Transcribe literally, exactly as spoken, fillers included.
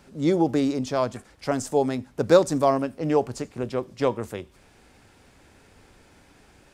You will be in charge of transforming the built environment in your particular ge- geography.